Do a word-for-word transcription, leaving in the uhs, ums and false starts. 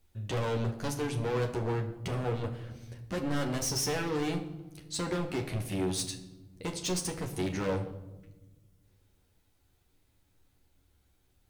dome, because there's more at the word dome, but not necessarily, so don't get confused. It's just a cathedral.